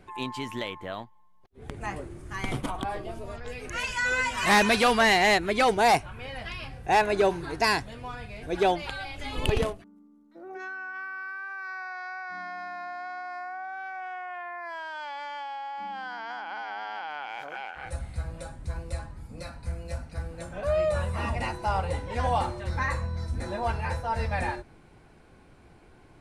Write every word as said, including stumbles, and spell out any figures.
Inches later. Này, hai em học. Ê, mày dùng ê, mày dùng ê. Ê, mày dùng để ta. Mày dùng. Mày dùng. Cái đàn to này, nhô à? Lấy hoàn đàn to đi mày nè.